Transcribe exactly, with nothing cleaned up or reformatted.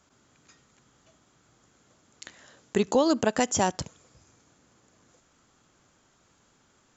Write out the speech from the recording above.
приколы про котят